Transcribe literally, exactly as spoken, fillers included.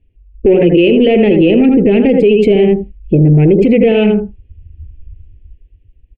போன கேம்ல நான் ஏமாத்தி தாண்டா ஜெயிச்சேன், என்ன மன்னிச்சிடுடா.